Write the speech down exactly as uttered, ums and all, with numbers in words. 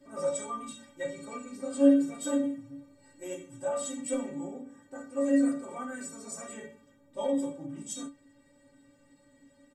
Ona zaczęła mieć jakiekolwiek znaczenie. W dalszym ciągu tak trochę traktowana jest na zasadzie to, co publiczne.